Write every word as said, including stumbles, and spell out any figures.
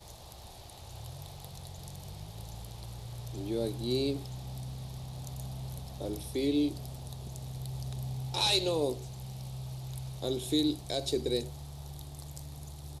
Yo aquí. Alfil. ¡Ay, no! Alfil H tres.